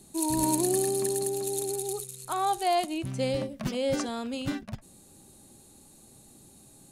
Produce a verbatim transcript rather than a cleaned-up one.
Ou en vérité, mes amis,